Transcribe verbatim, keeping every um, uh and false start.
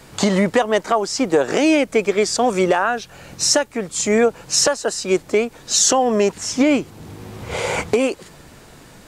qui lui permettra aussi de réintégrer son village, sa culture, sa société, son métier. Et